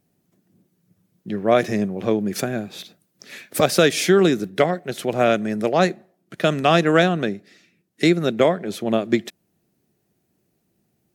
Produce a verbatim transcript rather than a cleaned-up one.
Your right hand will hold me fast. If I say, surely the darkness will hide me and the light become night around me, even the darkness will not be